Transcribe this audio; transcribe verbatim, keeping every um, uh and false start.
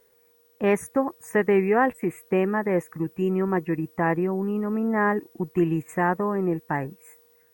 Esto se debió al sistema de escrutinio mayoritario uninominal utilizado en el país.